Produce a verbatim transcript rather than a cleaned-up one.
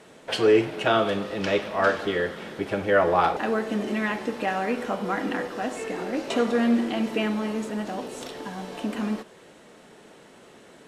Actually come and, and make art here. We come here a lot. I work in the interactive gallery called Martin Art Quest Gallery. Children and families and adults um, can come and